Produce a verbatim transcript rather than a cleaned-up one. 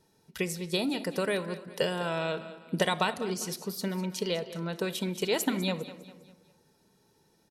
произведения, которые вот э, дорабатывались искусственным интеллектом. Это очень интересно. Мне вот